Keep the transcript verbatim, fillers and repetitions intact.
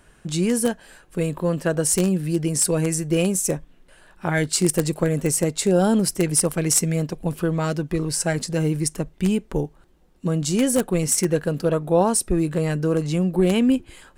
Disa foi encontrada sem vida em sua residência. A artista de quarenta e sete anos teve seu falecimento confirmado pelo site da revista People. Mandisa, conhecida cantora gospel e ganhadora de um Grammy,